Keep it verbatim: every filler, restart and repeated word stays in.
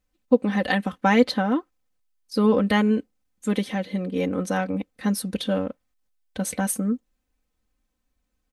gucken halt einfach weiter. So, und dann würde ich halt hingehen und sagen, kannst du bitte das lassen?